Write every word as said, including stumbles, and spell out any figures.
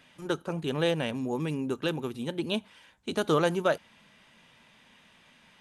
được thăng tiến lên này, muốn mình được lên một cái vị trí nhất định ấy, thì theo tớ là như vậy.